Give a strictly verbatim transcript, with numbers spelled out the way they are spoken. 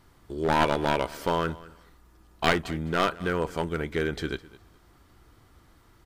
a lot, a lot of fun. I do not know if I'm going to get into the